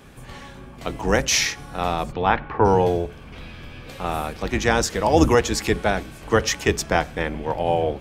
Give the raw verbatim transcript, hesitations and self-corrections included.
A Gretsch uh, Black Pearl, uh, like a jazz kit. All the Gretsch's kit back, Gretsch kits back then were all